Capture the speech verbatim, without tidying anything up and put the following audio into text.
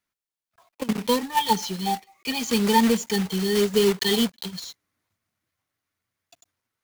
En torno a la ciudad crecen grandes cantidades de eucaliptos.